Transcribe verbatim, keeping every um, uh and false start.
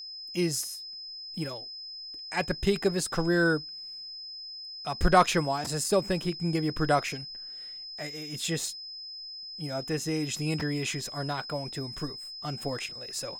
is, you know, at the peak of his career uh, production-wise. I still think he can give you production. It's just, you know, at this age, the injury issues are not going to improve, unfortunately. So